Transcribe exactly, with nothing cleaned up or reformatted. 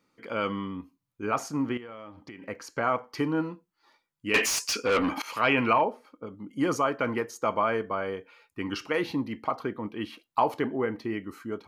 ähm, lassen wir den Expertinnen jetzt ähm, freien Lauf. Ähm, ihr seid dann jetzt dabei bei den Gesprächen, die Patrick und ich auf dem O M T geführt